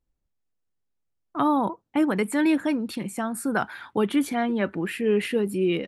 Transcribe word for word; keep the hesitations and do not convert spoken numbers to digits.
哦，哎，我的经历和你挺相似的。我之前也不是设计